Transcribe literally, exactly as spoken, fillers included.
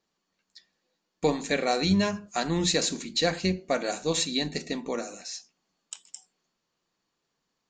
Ponferradina anuncia su fichaje para las dos siguientes temporadas.